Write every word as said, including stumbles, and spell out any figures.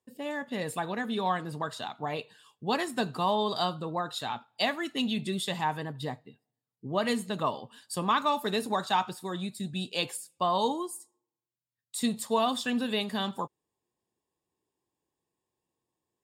therapist, like whatever you are in this workshop, right? What is the goal of the workshop? Everything you do should have an objective. What is the goal? So my goal for this workshop is for you to be exposed to twelve streams of income for